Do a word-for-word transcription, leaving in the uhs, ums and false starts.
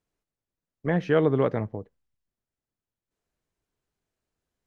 ماشي، يلا دلوقتي انا فاضي.